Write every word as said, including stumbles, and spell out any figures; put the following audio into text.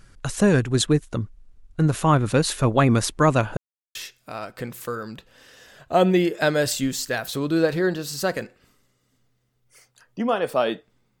A third was with them, and the five of us, for Weymouth's brother, uh, confirmed on the M S U staff. So we'll do that here in just a second. Do you mind if I